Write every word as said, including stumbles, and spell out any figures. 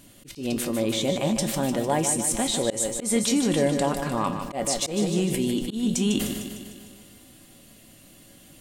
Information and to find a licensed specialist, visit Juvederm dot com. That's J U V E D